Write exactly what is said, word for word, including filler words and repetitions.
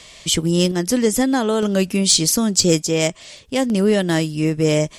属于俺这里在那老人个军事送姐姐要纽约那预备